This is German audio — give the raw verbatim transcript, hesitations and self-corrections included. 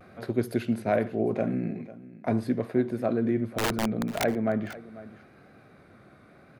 touristischen Zeit, wo dann alles überfüllt ist, alle Läden voll sind und allgemein die